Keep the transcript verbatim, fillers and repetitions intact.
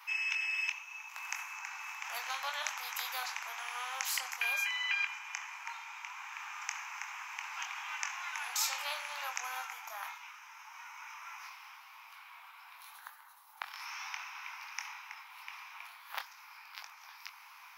Perdón por los pitidos, pero no sé qué es. No sé qué ni lo puedo quitar.